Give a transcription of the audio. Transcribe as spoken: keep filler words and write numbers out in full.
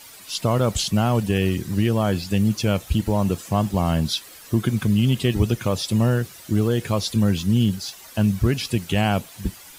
Startups nowadays realize they need to have people on the front lines who can communicate with the customer, relay customers' needs, and bridge the gap